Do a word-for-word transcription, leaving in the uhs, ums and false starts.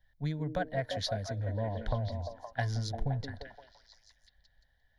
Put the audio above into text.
We were but exercising the law upon him, as is appointed.